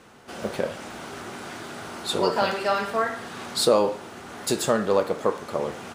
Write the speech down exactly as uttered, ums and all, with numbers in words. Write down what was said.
Okay. So what color are we going for? So to turn to like a purple color.